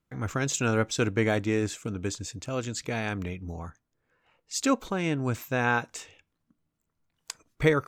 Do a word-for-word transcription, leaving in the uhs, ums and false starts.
My friends, to another episode of Big Ideas from the Business Intelligence Guy. I'm Nate Moore. Still playing with that pair